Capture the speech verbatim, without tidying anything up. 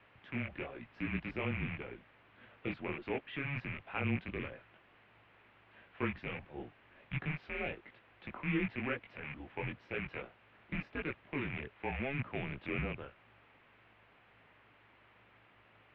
tool guides in the design window, as well as options in the panel to the left. For example, you can select to create a rectangle from its center, instead of pulling it from one corner to another.